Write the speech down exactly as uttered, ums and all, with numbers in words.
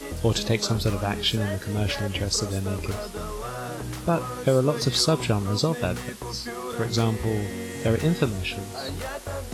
or to take some sort of action in the commercial interests of their makers. But there are lots of subgenres of adverts. For example, there are infomercials.